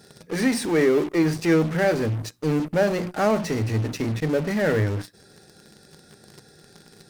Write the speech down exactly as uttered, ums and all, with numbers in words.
This wheel is still present in many outdated teaching materials.